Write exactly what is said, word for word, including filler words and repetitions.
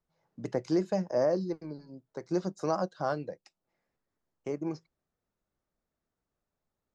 بتكلفة أقل من تكلفة صناعتها عندك. هي دي